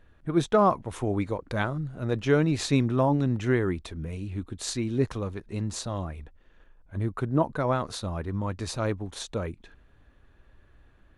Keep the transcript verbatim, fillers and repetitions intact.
It was dark before we got down, and the journey seemed long and dreary to me, who could see little of it inside, and who could not go outside in my disabled state.